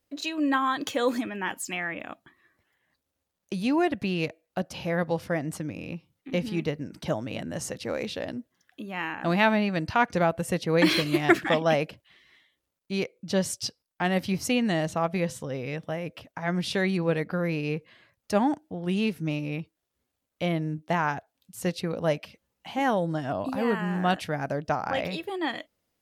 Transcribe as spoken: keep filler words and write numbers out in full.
Did you not kill him in that scenario? You would be a terrible friend to me mm-hmm. if you didn't kill me in this situation. Yeah. And we haven't even talked about the situation yet, right. but like, you just, and if you've seen this, obviously, like, I'm sure you would agree, don't leave me in that situation. Like, hell no. Yeah. I would much rather die. Like, even a,